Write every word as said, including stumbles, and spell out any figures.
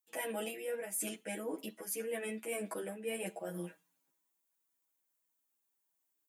En Bolivia, Brasil, Perú y posiblemente en Colombia y Ecuador.